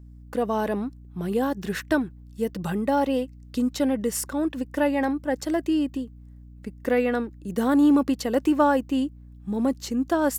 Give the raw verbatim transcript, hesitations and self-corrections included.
शुक्रवारं मया दृष्टं यत् भण्डारे किञ्चन डिस्कौण्ट् विक्रयणं प्रचलति इति। विक्रयणम् इदानीमपि चलति वा इति मम चिन्ता अस्ति।